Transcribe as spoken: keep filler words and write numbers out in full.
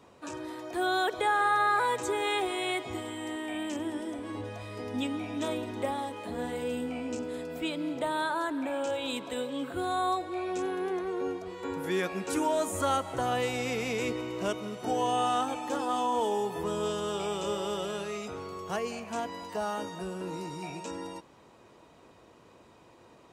Thơ đã chê từ nhưng nay đã thành phiên đá nơi tượng gốc. Việc Chúa ra tay thật quá cao vời, hãy hát ca ngợi